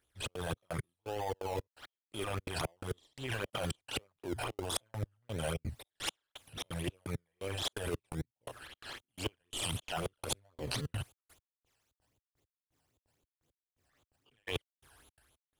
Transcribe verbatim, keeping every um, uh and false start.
이런 경우에 시기했던 수출도 사용하면 이런 열쇠를 통해서 이해할 수 있지 않을까 생각하거든요.